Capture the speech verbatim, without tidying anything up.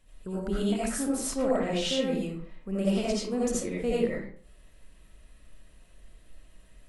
It will be an excellent sport, I assure you, when they catch a glimpse of your figure.